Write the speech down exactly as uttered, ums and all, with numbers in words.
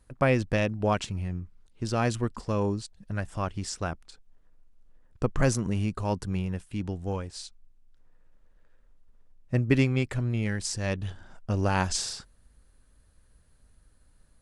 by his bed, watching him. His eyes were closed, and I thought he slept. But presently he called to me in a feeble voice, and bidding me come near, said, "Alas,